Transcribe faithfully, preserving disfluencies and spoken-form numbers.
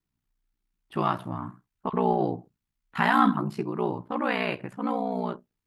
좋아, 좋아. 서로 다양한 방식으로 서로의 그 선호